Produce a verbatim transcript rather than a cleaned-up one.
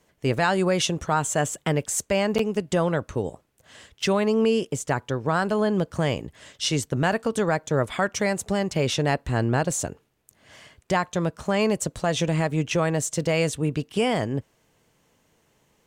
the evaluation process, and expanding the donor pool. Joining me is Doctor Rondalyn McLean. She's the medical director of heart transplantation at Penn Medicine. Doctor McLean, it's a pleasure to have you join us today as we begin.